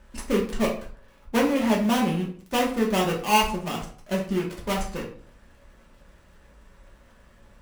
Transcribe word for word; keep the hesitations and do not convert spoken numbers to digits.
they took. When they had money, Pfeiffer got it off of us, as he expressed it.